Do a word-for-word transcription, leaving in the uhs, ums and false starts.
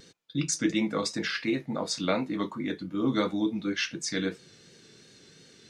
Kriegsbedingt aus den Städten aufs Land evakuierte Bürger wurden durch spezielle